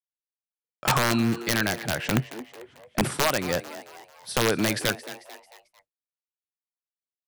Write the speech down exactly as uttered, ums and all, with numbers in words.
home internet connection and flooding it so it makes their